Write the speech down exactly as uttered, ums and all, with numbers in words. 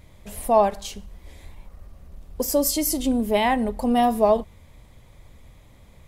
forte. O solstício de inverno, como é a volta